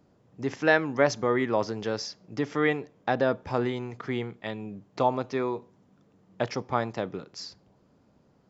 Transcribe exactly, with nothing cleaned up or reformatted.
Difflam Raspberry Lozenges Differin Adapalene Cream and Dhamotil Atropine Tablets